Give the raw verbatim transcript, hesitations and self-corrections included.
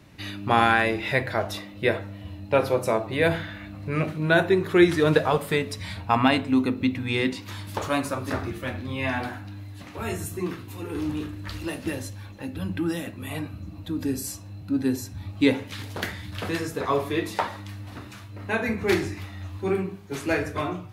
my haircut. Yeah, that's what's up here. No, nothing crazy on the outfit. I might look a bit weird, trying something different. Yeah. Why is this thing following me like this? Like, don't do that, man. Do this. Do this. Yeah. This is the outfit. Nothing crazy. Putting the slides on.